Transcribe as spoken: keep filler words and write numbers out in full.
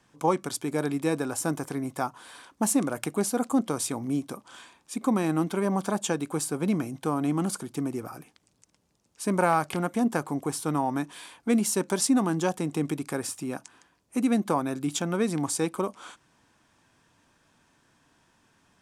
poi per spiegare l'idea della Santa Trinità, ma sembra che questo racconto sia un mito, siccome non troviamo traccia di questo avvenimento nei manoscritti medievali. Sembra che una pianta con questo nome venisse persino mangiata in tempi di carestia e diventò nel diciannovesimo secolo